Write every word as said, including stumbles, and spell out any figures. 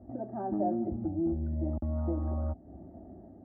to the contest is to use this filter.